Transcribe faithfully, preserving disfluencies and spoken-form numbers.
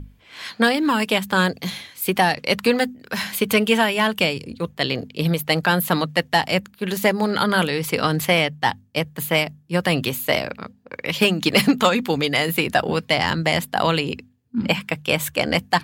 No en mä oikeastaan sitä, että kyllä mä sitten sen kisan jälkeen juttelin ihmisten kanssa, mutta että, että kyllä se mun analyysi on se, että, että se jotenkin se henkinen toipuminen siitä U T M B:stä oli mm. ehkä kesken, että